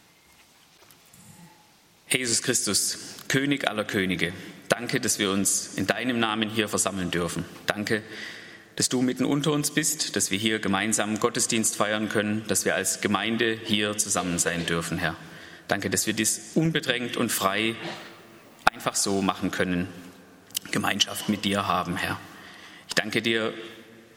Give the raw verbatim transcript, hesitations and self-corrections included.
Jesus Christus, König aller Könige, danke, dass wir uns in deinem Namen hier versammeln dürfen. Danke, dass du mitten unter uns bist, dass wir hier gemeinsam Gottesdienst feiern können, dass wir als Gemeinde hier zusammen sein dürfen, Herr. Danke, dass wir dies unbedrängt und frei einfach so machen können, Gemeinschaft mit dir haben, Herr. Ich danke dir